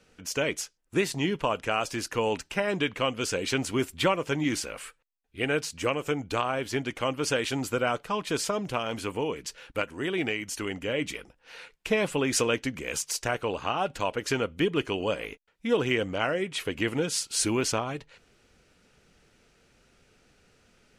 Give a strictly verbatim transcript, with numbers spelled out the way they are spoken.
States. This new podcast is called Candid Conversations with Jonathan Youssef. In it, Jonathan dives into conversations that our culture sometimes avoids, but really needs to engage in. Carefully selected guests tackle hard topics in a biblical way. You'll hear marriage, forgiveness, suicide,